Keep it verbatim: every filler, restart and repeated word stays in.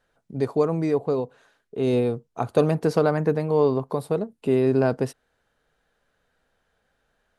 de jugar un videojuego. Eh, actualmente solamente tengo dos consolas, que es la P C